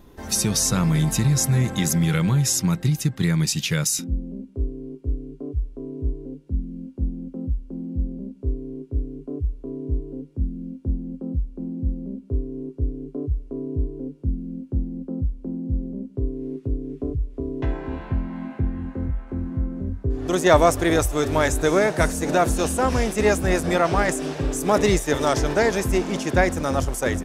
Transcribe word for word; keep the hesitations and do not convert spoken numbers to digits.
Все самое интересное из мира Майс смотрите прямо сейчас. Друзья, вас приветствует Майс ТВ. Как всегда, все самое интересное из мира Майс смотрите в нашем дайджесте и читайте на нашем сайте.